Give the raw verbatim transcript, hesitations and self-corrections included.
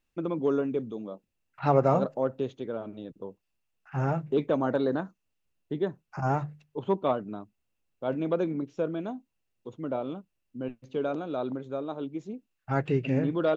मैं तुम्हें golden tip दूंगा, हाँ बताओ। अगर और टेस्टी करानी है तो। हाँ एक टमाटर लेना, ठीक है, हाँ उसको काटना, काटने के बाद एक मिक्सर में ना उसमें डालना, मिर्ची डालना, लाल मिर्च डालना हल्की सी, हाँ ठीक है। नींबू डाल